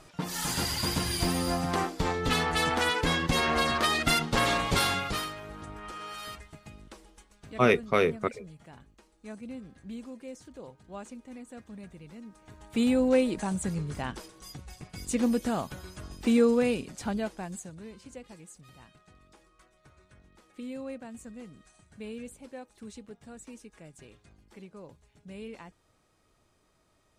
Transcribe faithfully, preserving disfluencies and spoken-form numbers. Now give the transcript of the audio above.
여러분 안녕하십니까? 여기는 미국의 수도 워싱턴에서 보내드리는 브이오에이 방송입니다. 지금부터 브이오에이 저녁 방송을 시작하겠습니다. 브이오에이 방송은 매일 새벽 두 시부터 세 시까지 그리고 매일 아침